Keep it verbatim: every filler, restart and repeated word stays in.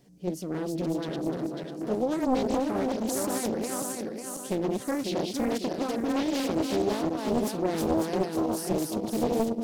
his wisdom learned. The Lord amended his Cyrus, king of Persia, to make a proclamation throughout his realm and also to put it in